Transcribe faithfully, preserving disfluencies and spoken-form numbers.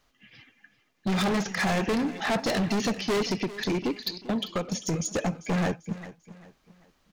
Johannes Calvin hatte an dieser Kirche gepredigt und Gottesdienste abgehalten.